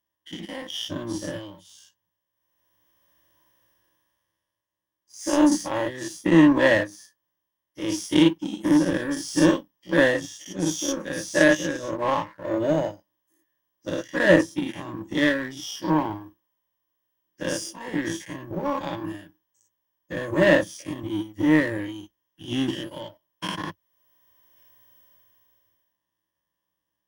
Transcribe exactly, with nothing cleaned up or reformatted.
She had some sense. Some fighters been wet. They sticky in their silk dress was sort of set as a rock or wall. The dress became very strong. The spiders can walk on them. Their webs can be very beautiful.